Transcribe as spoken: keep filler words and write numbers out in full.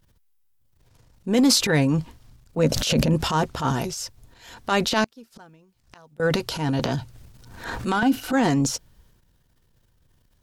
Ministering with Chicken Pot Pies by Jackie Fleming, Alberta, Canada. My friends,